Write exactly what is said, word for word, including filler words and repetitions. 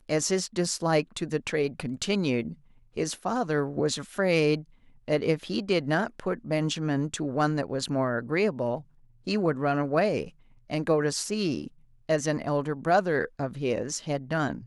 As his dislike to the trade continued, his father was afraid that if he did not put Benjamin to one that was more agreeable, he would run away and go to sea, as an elder brother of his had done.